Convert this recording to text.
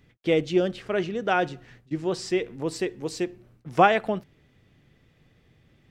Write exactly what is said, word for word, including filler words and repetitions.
que é de antifragilidade, de você, você, você vai acontecer